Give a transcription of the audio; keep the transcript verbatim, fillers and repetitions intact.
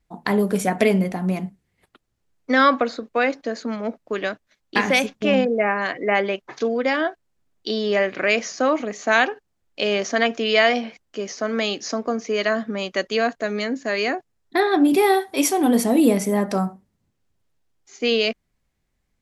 algo que se aprende también. No, por supuesto, es un músculo. Y Así sabes que que la, la lectura y el rezo, rezar, eh, son actividades que son, medi- son consideradas meditativas también, ¿sabías? ah, mirá, eso no lo sabía, ese dato. Sí,